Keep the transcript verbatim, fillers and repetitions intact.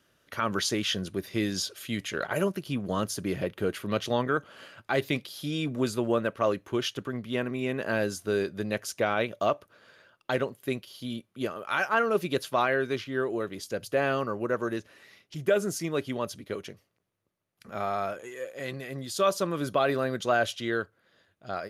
conversations with his future. I don't think he wants to be a head coach for much longer. I think he was the one that probably pushed to bring Bieniemy in as the the next guy up. I don't think he, you know, I, I don't know if he gets fired this year or if he steps down or whatever it is. He doesn't seem like he wants to be coaching. Uh, and, and you saw some of his body language last year. Uh,